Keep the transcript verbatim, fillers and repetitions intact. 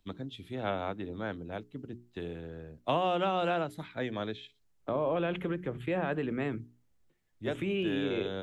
ما كانش فيها عادل امام. العيال كبرت. اه آه، لا لا لا صح، اي معلش. اه اه العيال كبرت كان فيها عادل امام. يد وفي آه